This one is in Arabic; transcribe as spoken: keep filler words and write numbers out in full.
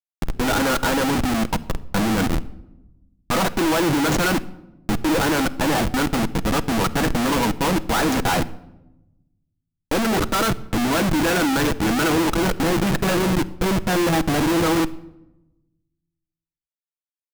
يقول انا انا مدمن فرحت لوالدي مثلا قلت له انا انا ادمنت المخدرات ومعترف ان انا غلطان وعايز اتعالج. كان المفترض ان والدي ده لما لما انا اقول له كده ما يجيش كده يقول لي انت اللي هتهربنا